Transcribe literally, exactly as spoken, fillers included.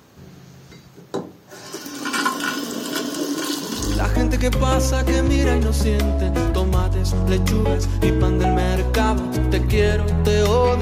La gente que pasa, que mira y no siente, tomates, lechugas y pan del mercado. Te quiero, te odio.